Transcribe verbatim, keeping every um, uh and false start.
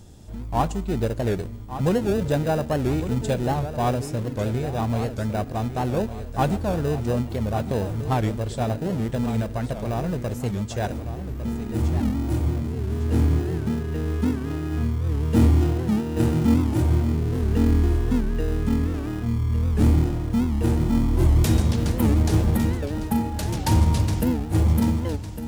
ఆచూకీ దొరకలేదు. ములుగు, జంగాలపల్లి, ఇంచర్ల, పాలసర్లపల్లి, రామయ్య తండా ప్రాంతాల్లో అధికారులు డ్రోన్ కెమెరాతో భారీ వర్షాలకు నీటమునిగిన పంట పొలాలను పరిశీలించారు.